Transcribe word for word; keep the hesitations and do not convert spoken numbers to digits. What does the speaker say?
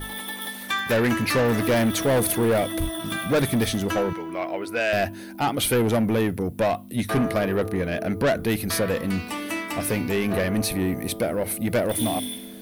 They're in control of the game, twelve three up. Weather conditions were horrible. Like, I was there, atmosphere was unbelievable, but you couldn't play any rugby in it. And Brett Deacon said it in, I think, the in-game interview. It's better off. You're better off not.